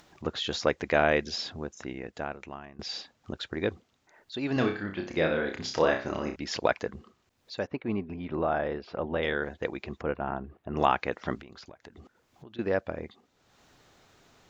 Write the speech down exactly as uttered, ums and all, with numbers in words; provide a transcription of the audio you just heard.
Looks just like the guides with the dotted lines. Looks pretty good. So even though we grouped it together, it can still accidentally be selected. So I think we need to utilize a layer that we can put it on and lock it from being selected. We'll do that by